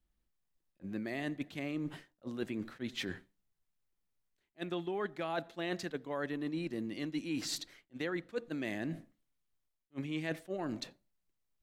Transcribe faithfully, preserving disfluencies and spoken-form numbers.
And the man became a living creature. And the Lord God planted a garden in Eden in the east, and there he put the man whom he had formed.